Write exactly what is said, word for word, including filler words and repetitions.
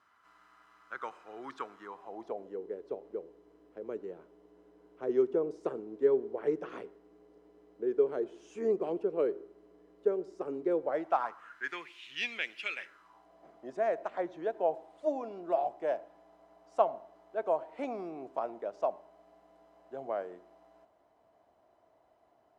一個好重要、好重要嘅作用係乜嘢啊？係要將神嘅偉大嚟到係宣講出去，將神嘅偉大嚟到顯明出嚟，而且係帶住一個歡樂嘅心，一個興奮嘅心，因為